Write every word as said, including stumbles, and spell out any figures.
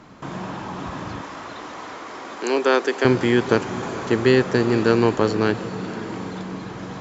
Ну да, ты компьютер, тебе это не дано познать.